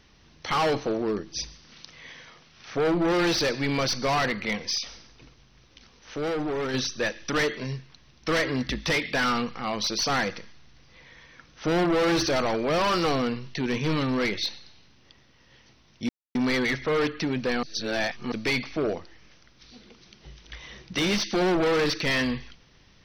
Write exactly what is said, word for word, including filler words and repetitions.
Powerful words. Four words that we must guard against. Four words that threaten, threaten to take down our society. Four words that are well known to the human race. You may refer to them as the big four. These four words can